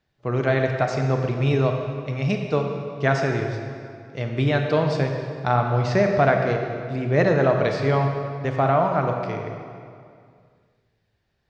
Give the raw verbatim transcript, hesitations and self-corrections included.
El pueblo de Israel está siendo oprimido en Egipto. ¿Qué hace Dios? Envía entonces a Moisés para que libere de la opresión de Faraón a los que